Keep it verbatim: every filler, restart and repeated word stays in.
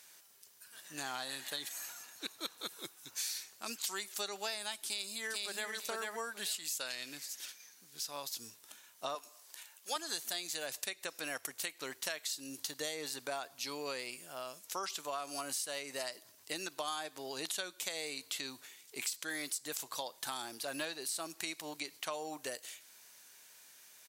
No, I didn't think. I'm three foot away and I can't hear can't but every hear, third but every, word that she's saying. It's, it was awesome. Uh, one of the things that I've picked up in our particular text, and today is about joy. Uh, first of all, I want to say that in the Bible, it's okay to experience difficult times. I know that some people get told that